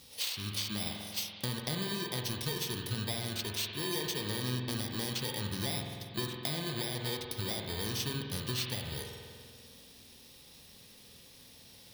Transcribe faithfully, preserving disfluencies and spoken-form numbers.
Math. An Emily education combines experiential learning in Atlanta and Math with Anne Rabbit collaboration and discovery.